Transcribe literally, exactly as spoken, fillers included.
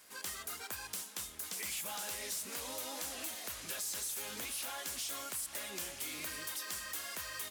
Ich weiß nun, dass es für mich einen Schutzengel gibt.